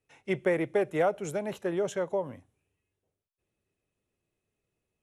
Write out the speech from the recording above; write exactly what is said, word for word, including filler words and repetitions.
η περιπέτειά τους δεν έχει τελειώσει ακόμη.